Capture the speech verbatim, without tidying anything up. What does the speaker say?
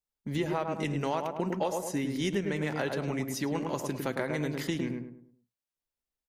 Wir haben in Nord- und Ostsee jede Menge alter Munition aus den vergangenen Kriegen.